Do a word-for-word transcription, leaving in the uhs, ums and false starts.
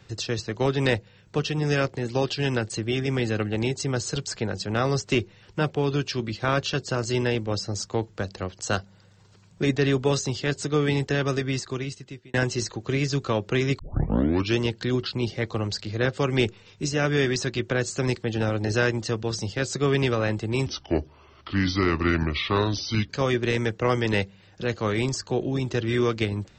devedeset šeste. godine počinili ratne zločine nad civilima i zarobljenicima srpske nacionalnosti na području Bihaća, Cazina i Bosanskog Petrovca. Lideri u Bosni i Hercegovini trebali bi iskoristiti financijsku krizu kao priliku za uvođenje ključnih ekonomskih reformi, izjavio je visoki predstavnik međunarodne zajednice u Bosni i Hercegovini Valentin Incko. Kriza je vrijeme šansi kao i vrijeme promjene, rekao je Incko u intervju agenciji.